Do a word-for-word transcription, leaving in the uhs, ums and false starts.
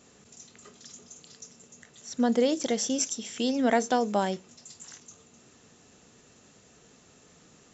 смотреть российский фильм раздолбай